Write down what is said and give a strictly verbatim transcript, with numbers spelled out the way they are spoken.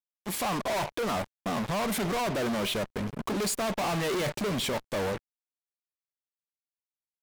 Vad fan, arterna. Fan, har det för bra där i Norrköping? Lyssna på Anja Eklund, tjugoåtta år.